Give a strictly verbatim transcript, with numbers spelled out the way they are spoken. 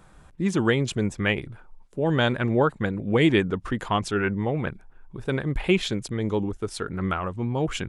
These arrangements made, foremen and workmen waited the preconcerted moment, with an impatience mingled with a certain amount of emotion.